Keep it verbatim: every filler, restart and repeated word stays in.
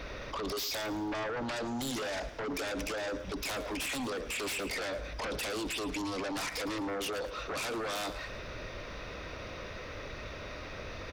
کردستان ماومانیه و دادگاه بتاکوچینه کشکه کۆتایی پێبینی لە محکمەی مۆزۆع و هەروەها